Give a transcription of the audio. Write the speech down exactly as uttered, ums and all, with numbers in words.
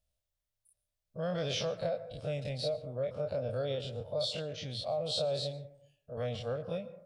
Remember the shortcut to clean things up. We right click on the very edge of the cluster, choose auto sizing, arrange vertically.